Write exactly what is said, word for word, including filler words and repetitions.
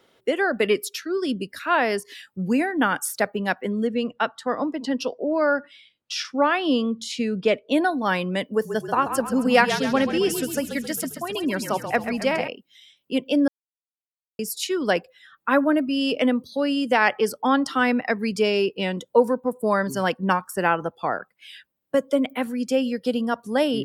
bitter, but it's truly because we're not stepping up and living up to our own potential or trying to get in alignment with, with the, the thoughts of who we actually want to be. So it's like you're disappointing yourself every day. In, in the ways too, like I want to be an employee that is on time every day and overperforms and like knocks it out of the park. But then every day you're getting up late